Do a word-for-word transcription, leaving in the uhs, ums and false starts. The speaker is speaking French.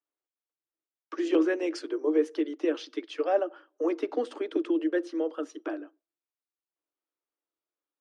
Plusieurs annexes de mauvaise qualité architecturale ont été construites autour du bâtiment principal.